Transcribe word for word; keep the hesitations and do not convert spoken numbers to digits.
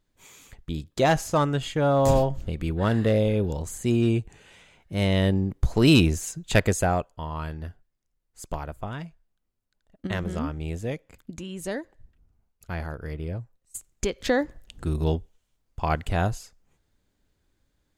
be guests on the show. Maybe one day, we'll see. And please check us out on Spotify, mm-hmm. Amazon Music, Deezer, iHeartRadio, Stitcher, Google Podcasts.